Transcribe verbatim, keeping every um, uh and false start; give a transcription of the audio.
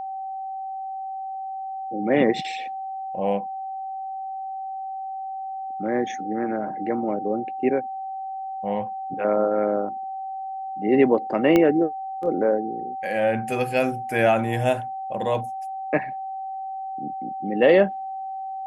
قماش. اه. قماش وفي منها أحجام وألوان كتيرة. اه. ده دي دي بطانية دي ولا دي؟ آه، انت دخلت يعني، ها قربت. ملاية.